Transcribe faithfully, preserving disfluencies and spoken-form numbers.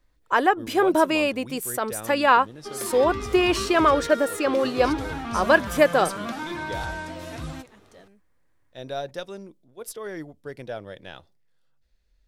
अलभ्यं भवेदिति संस्थया सोद्देश्यम् औषधस्य मूल्यम् अवर्ध्यत। And uh, Devlin, what story are you breaking down right now?